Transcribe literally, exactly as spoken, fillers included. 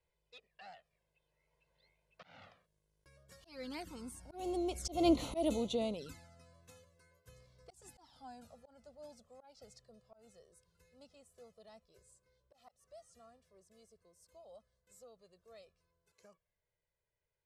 Here in Athens, we're in the midst of an incredible journey. This is the home of one of the world's greatest composers, Mikis Theodorakis, perhaps best known for his musical score, Zorba the Greek.